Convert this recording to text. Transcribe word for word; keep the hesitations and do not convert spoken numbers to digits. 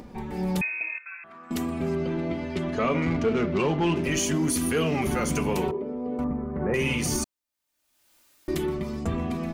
Come to the Global Issues Film Festival, May